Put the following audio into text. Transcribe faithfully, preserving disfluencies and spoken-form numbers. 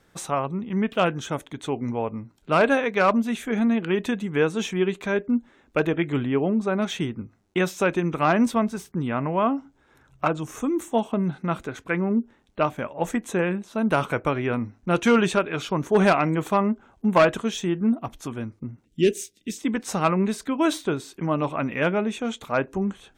Harden in Mitleidenschaft gezogen worden. Leider ergaben sich für Herrn Herete diverse Schwierigkeiten bei der Regulierung seiner Schäden. Erst seit dem dreiundzwanzigsten Januar, also fünf Wochen nach der Sprengung, darf er offiziell sein Dach reparieren. Natürlich hat er schon vorher angefangen, um weitere Schäden abzuwenden. Jetzt ist die Bezahlung des Gerüstes immer noch ein ärgerlicher Streitpunkt